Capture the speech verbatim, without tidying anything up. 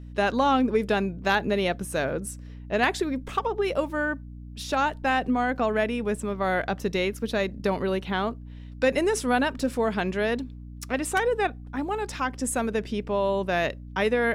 that long, that we've done that many episodes. And actually, we probably overshot that mark already with some of our up-to-dates, which I don't really count. But in this run-up to four hundred, I decided that I want to talk to some of the people that either